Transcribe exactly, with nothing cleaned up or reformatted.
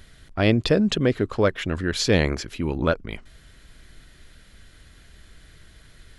I intend to make a collection of your sayings if you will let me.